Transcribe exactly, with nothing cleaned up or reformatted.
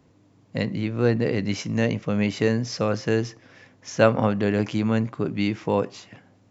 and even the additional information sources some of the document could be forged